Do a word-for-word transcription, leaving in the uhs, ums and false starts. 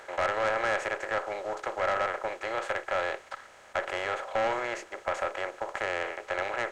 Sin embargo, déjame decirte que fue un gusto poder hablar contigo acerca de aquellos hobbies y pasatiempos que tenemos en